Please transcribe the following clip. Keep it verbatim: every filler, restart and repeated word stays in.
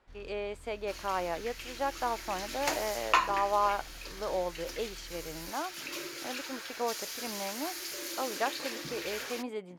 e, S G K'ya yatıracak. Daha sonra da e, davalı olduğu ev işvereninden e, bütün bu sigorta primlerini alacak. Tabii ki e, temiz edici